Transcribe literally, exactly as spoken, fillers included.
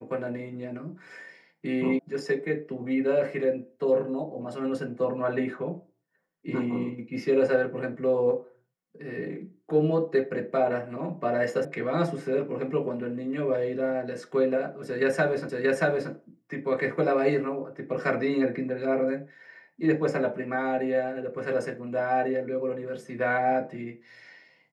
con la niña, ¿no? Y yo sé que tu vida gira en torno, o más o menos en torno al hijo, Ujú. y quisiera saber, por ejemplo, eh, cómo te preparas, ¿no? Para estas que van a suceder, por ejemplo, cuando el niño va a ir a la escuela, o sea, ya sabes, o sea, ya sabes tipo a qué escuela va a ir, ¿no? Tipo al jardín, al kindergarten, y después a la primaria, después a la secundaria, luego a la universidad, y